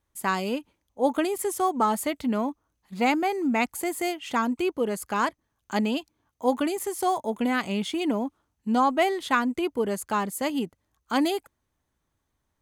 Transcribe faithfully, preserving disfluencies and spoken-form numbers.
સાએ ઓગણીસસો બાસઠનો Ramon Magsaysay શાંતિ પુરસ્કાર અને ઓગણીસસો ઓગણ્યાએંશીનો નોબેલ શાંતિ પુરસ્કાર સહિત અનેક